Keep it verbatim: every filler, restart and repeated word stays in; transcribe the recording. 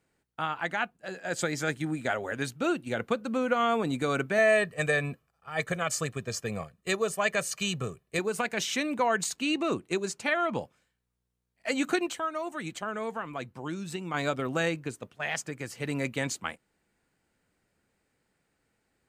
Uh, I got, uh, so he's like, you, we got to wear this boot. You got to put the boot on when you go to bed. And then I could not sleep with this thing on. It was like a ski boot. It was like a shin guard ski boot. It was terrible. And you couldn't turn over. You turn over, I'm like bruising my other leg because the plastic is hitting against my